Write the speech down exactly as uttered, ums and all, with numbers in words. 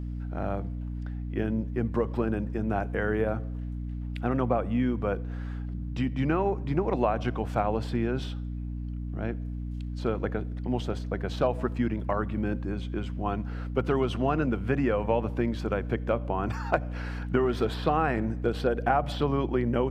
uh, in in Brooklyn and in that area. I don't know about you, but do, do you know do you know what a logical fallacy is? Right? It's a, like a almost a, like a self-refuting argument is is one. But there was one in the video of all the things that I picked up on. There was a sign that said absolutely no